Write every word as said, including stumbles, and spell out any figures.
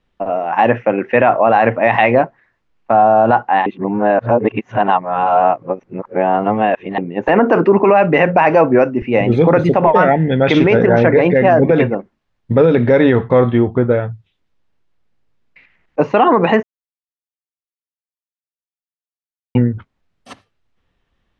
آه، عارف الفرق ولا عارف اي حاجه. فلا يعني هم خدوا سنه مع يعني ما في نمي. زي ما انت بتقول كل واحد بيحب حاجه وبيودي فيها، يعني بالظبط. الكوره بس دي الكورة يا طبعا عم ماشي، كميه يعني المشجعين فيها قد بدل كده. بدل الجري والكارديو وكده يعني. الصراحه ما بحس. مم.